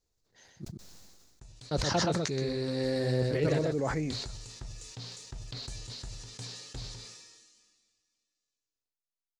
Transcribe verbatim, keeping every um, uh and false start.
اتحرك بعيد عن الولد الوحيد.